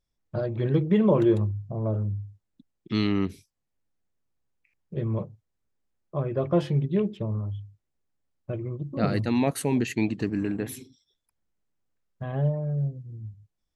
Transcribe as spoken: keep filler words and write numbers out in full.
Ha, günlük bir mi oluyor onların? Hmm, E, mu- ayda kaç gün gidiyor ki onlar? Her gün ya gitmiyor ayda mu? max on beş gün gidebilirler. He.